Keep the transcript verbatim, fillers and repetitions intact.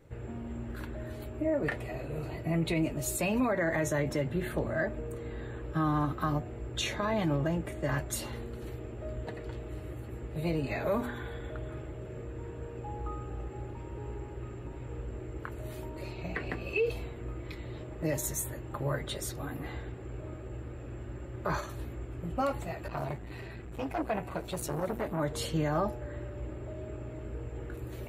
There we go. And I'm doing it in the same order as I did before. Uh, I'll try and link that video. Okay. This is the gorgeous one. Oh, love that color. I think I'm going to put just a little bit more teal